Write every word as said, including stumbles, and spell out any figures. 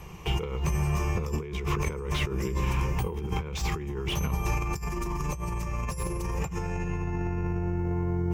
uh, uh, laser for cataract surgery over the past three years now.